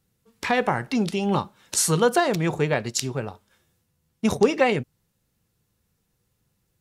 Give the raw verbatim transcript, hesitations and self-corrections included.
拍板钉钉了，死了再也没有悔改的机会了。你悔改也